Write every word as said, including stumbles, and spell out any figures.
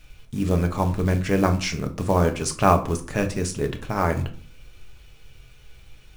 Even the complimentary luncheon at the Voyagers' Club was courteously declined.